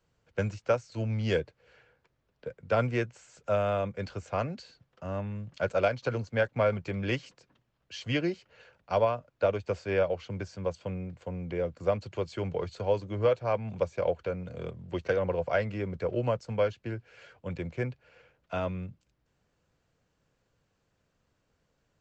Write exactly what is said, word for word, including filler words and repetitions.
Wenn sich das summiert, dann wird es ähm, interessant. Ähm, als Alleinstellungsmerkmal mit dem Licht schwierig, aber dadurch, dass wir ja auch schon ein bisschen was von, von der Gesamtsituation bei euch zu Hause gehört haben, was ja auch dann, äh, wo ich gleich nochmal drauf eingehe, mit der Oma zum Beispiel und dem Kind, ähm,